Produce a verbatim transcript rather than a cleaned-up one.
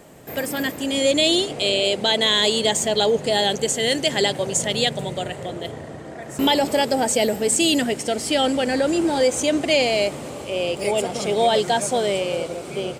Personas tiene D N I, eh, van a ir a hacer la búsqueda de antecedentes a la comisaría como corresponde. Malos tratos hacia los vecinos, extorsión, bueno, lo mismo de siempre, eh, que bueno, llegó al caso de, de